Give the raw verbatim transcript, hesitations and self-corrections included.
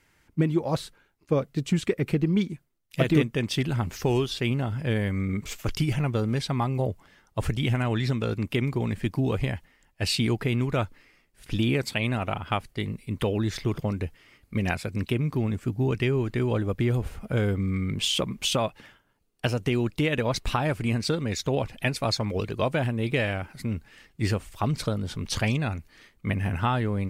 men jo også for det tyske akademi. Ja, den, den titel har han fået senere, øh, fordi han har været med så mange år, og fordi han har jo ligesom været den gennemgående figur her, at sige, okay, nu er der flere trænere, der har haft en, en dårlig slutrunde, men altså den gennemgående figur, det er jo, det er jo Oliver Bierhoff, øh, som så... Altså, det er jo der, det også peger, fordi han sidder med et stort ansvarsområde. Det kan godt være, at han ikke er sådan lige så fremtrædende som træneren, men han har jo en,